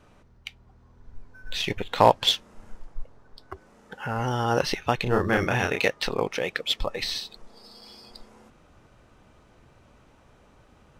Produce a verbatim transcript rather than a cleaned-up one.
Stupid cops. Uh, let's see if I can remember how to get to Lord Jacob's place.